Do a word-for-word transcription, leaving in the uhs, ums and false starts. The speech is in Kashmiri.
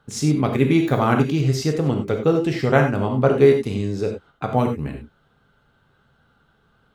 سی مغربی کمانڈ کی حیثیت منتقل تہٕ شُراہ نومبر گٔیہِ تِہنٛز اپوائنٹمنٹ۔